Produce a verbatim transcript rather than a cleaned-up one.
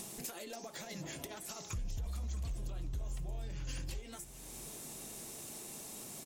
Teil, aber keinen, der es hat. Doch komm schon, passen rein, Girls Boy, den hast